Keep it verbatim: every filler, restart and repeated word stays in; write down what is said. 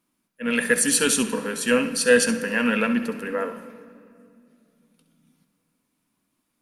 En el ejercicio de su profesión se ha desempeñado en el ámbito privado.